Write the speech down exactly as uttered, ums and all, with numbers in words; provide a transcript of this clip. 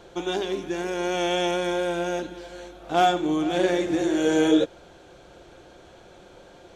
منيدل أمنيدل